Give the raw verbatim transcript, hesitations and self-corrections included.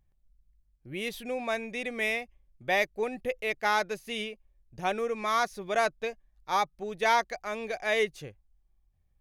विष्णु मन्दिरमे वैकुण्ठ एकादशी, धनुर्मास व्रत आ पूजाक अङ्ग अछि।